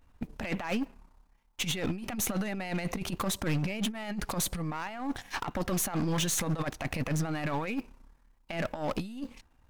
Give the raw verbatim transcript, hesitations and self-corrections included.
predaj. Čiže my tam sledujeme metriky cost per engagement, cost per mile a potom sa môže sledovať také tzv. R O I, R O I